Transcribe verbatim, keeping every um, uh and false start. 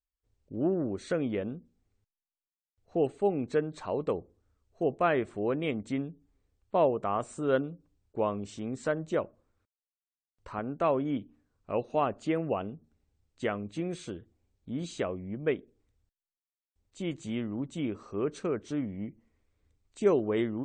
无武圣言，或奉真朝斗，或拜佛念经，报答师恩，广行三教，谈道义而化奸顽，讲经史以小愚昧，既及如济河彻之余，就为如